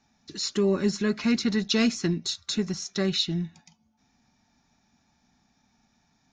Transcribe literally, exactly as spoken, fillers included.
store is located adjacent to the station.